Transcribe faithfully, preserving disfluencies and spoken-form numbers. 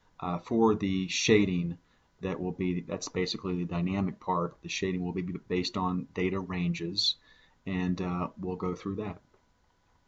uh, for the shading that will be, that's basically the dynamic part. The shading will be based on data ranges, and uh, we'll go through that.